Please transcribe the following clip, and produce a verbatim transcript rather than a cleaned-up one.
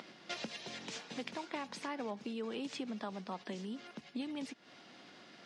នៅក្នុងការផ្សាយរបស់ វី អូ เอ ជាបន្តបន្ទាប់ទៅនេះយើងមាន